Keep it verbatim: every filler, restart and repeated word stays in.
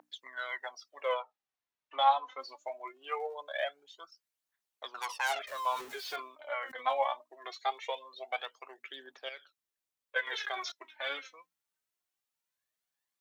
ist ein ganz guter Plan für so Formulierungen und Ähnliches. Also das sollte ich mir mal ein bisschen äh, genauer angucken. Das kann schon so bei der Produktivität, denke ich, ganz gut helfen.